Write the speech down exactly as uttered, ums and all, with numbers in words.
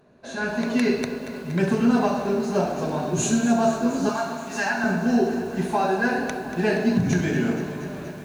Şerteki metoduna baktığımız zaman, usulüne baktığımız zaman bize hemen bu ifadeler birer ip gücü veriyor.